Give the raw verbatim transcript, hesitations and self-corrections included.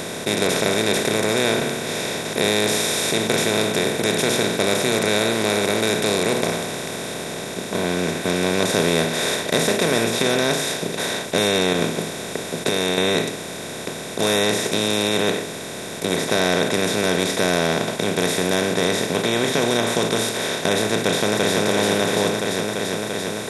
y los jardines que lo rodean es impresionante. De hecho, es el palacio real más grande de toda Europa. No, no sabía. Ese que mencionas, eh, que puedes ir y estar, tienes una vista impresionante, porque yo he visto algunas fotos a veces de personas que se toman una foto,